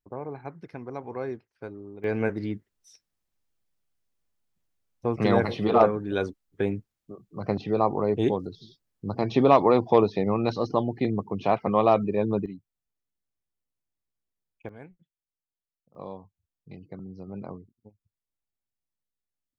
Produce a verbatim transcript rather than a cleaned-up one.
بدور على حد كان بيلعب قريب في ريال مدريد. قلت يعني ما لعب كانش في بيلعب الدوري الاسباني. ما كانش بيلعب قريب ايه. خالص ما كانش بيلعب قريب خالص يعني هو الناس اصلا ممكن ما تكونش عارفه ان هو لاعب لريال مدريد. كمان. اه يعني كان من زمان قوي.